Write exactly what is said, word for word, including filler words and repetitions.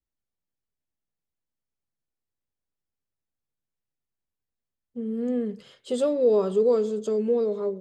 嗯，其实我如果是周末的话，我